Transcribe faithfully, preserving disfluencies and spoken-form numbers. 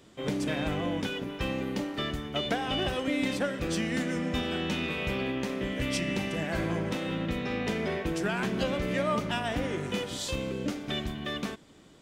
The town about how he's hurt you, let you down, dry up your eyes.